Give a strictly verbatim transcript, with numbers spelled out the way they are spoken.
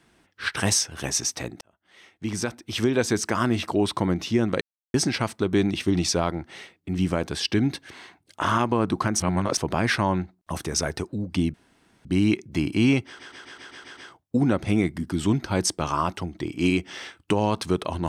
stressresistenter. Wie gesagt, ich will das jetzt gar nicht groß kommentieren, weil ich Wissenschaftler bin. Ich will nicht sagen, inwieweit das stimmt. Aber du kannst mal vorbeischauen auf der Seite u g b punkt d e, unabhängige Gesundheitsberatung punkt d e. Dort wird auch noch